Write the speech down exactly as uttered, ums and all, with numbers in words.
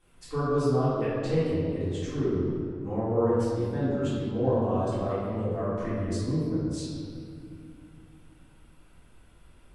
Pittsburgh was not yet taken, it is true, nor were its defenders demoralized by any of our previous movements.